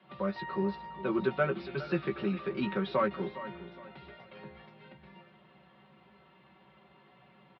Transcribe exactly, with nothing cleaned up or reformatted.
bicycles that were developed specifically for EcoCycle.